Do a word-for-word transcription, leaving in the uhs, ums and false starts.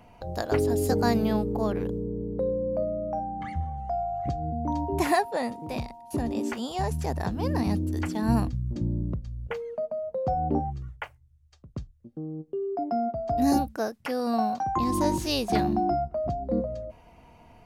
ったらさすがに怒る。多分ってそれ信用しちゃダメなやつじゃん。なんか今日優しいじゃん。